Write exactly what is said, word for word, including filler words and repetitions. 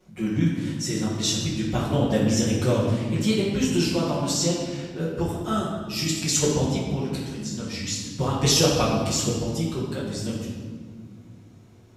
de Luc, c'est le chapitre du pardon, de la miséricorde. Il dit, il y a plus de joie dans le ciel pour un juste qui se repentit pour le quatre-vingt-dix-neuf juste. Pour un pécheur, pardon, qui se repentit qu'au quatre-vingt-dix-neuf juste.